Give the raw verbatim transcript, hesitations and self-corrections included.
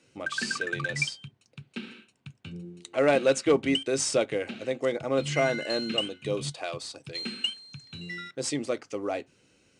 Much silliness. Alright, let's go beat this sucker. I think we're, I'm going to try and end on the ghost house, I think. This seems like the right